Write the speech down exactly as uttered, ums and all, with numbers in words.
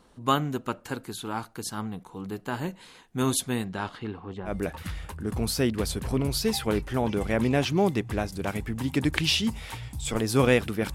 Le Conseil doit se prononcer sur les plans de réaménagement des places de la République et de Clichy, sur les horaires d'ouverture